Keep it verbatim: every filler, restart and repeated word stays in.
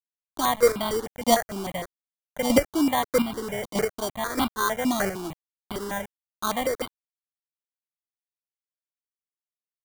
കാർഡുണ്ടായിരിക്കുക എന്നത് ക്രെഡിറ്റ് ഉണ്ടാക്കുന്നതിന്റെ ഒരു പ്രധാന ഭാഗമാണെന്നും എന്നാൽ അവരുടെ